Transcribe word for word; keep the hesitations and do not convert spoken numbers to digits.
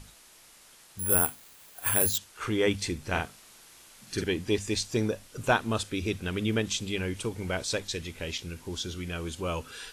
that has created that to be this this thing that that must be hidden. I mean, you mentioned, you know, talking about sex education, of course, as we know as well,